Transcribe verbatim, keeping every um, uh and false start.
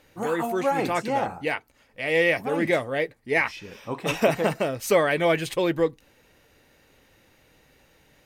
Very oh, first right. we talked yeah. about it. Yeah. Yeah, yeah, yeah. Right. There we go, right? Yeah. Shit. Okay. okay. Sorry, I know I just totally broke.